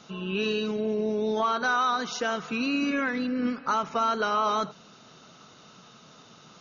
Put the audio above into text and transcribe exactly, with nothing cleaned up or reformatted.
ولا شفيع أفلا